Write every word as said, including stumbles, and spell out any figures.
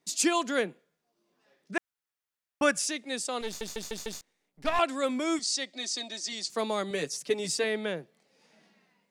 his children. They put sickness on his. God removes sickness and disease from our midst. Can you say amen?